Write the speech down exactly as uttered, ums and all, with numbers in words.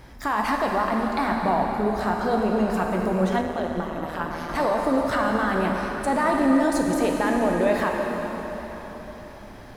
ค่ะถ้าเกิดว่าอันนี้แอบบอกคุณลูกค้าเพิ่มนิดนึงค่ะเป็นโปรโมชั่นเปิดใหม่นะคะถ้าเกิดว่าคุณลูกค้ามาเนี่ยจะได้ดินเนอร์สุดพิเศษด้านบนด้วยค่ะ